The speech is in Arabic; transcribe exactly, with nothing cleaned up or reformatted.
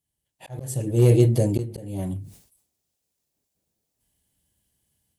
حاجة سلبية جدا جدا يعني.